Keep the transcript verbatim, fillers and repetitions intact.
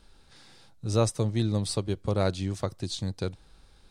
z Aston Villą sobie poradził faktycznie ten